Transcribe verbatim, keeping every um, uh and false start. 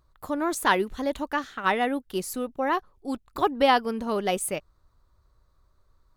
খনৰ চাৰিওফালে থকা সাৰ আৰু কেঁচুৰ পৰা উৎকট বেয়া গোন্ধ ওলাইছে।